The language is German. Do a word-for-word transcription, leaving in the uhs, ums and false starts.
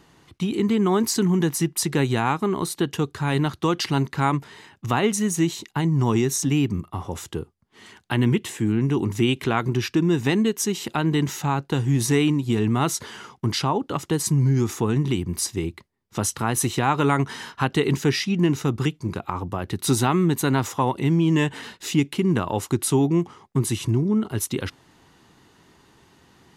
die in den neunzehnhundertsiebziger Jahren aus der Türkei nach Deutschland kam, weil sie sich ein neues Leben erhoffte. Eine mitfühlende und wehklagende Stimme wendet sich an den Vater Hüseyin Yilmaz und schaut auf dessen mühevollen Lebensweg. Fast dreißig Jahre lang hat er in verschiedenen Fabriken gearbeitet, zusammen mit seiner Frau Emine vier Kinder aufgezogen und sich nun als die